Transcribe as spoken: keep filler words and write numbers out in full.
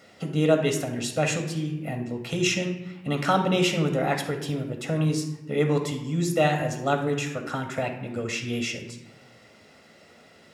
get data based on your specialty and location, and in combination with their expert team of attorneys, they're able to use that as leverage for contract negotiations.